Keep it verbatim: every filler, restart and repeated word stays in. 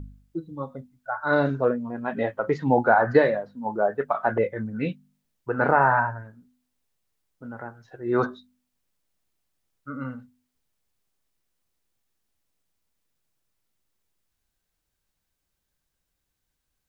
itu cuma pencitraan kalau yang lain-lain ya. Tapi semoga aja ya, semoga aja Pak K D M ini beneran, beneran serius. Mm-mm.